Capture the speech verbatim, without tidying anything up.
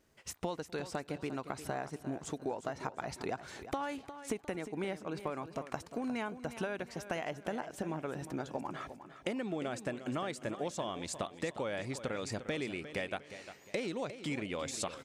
Sitten poltettu jossain kepinnokassa ja sitten mun suku oltaisi häpäisty. Ja, tai sitten joku mies olisi voinut ottaa tästä kunnian, tästä löydöksestä ja esitellä se mahdollisesti myös omanaan. Ennen muinaisten naisten osaamista, tekoja ja historiallisia peliliikkeitä ei lue kirjoissa.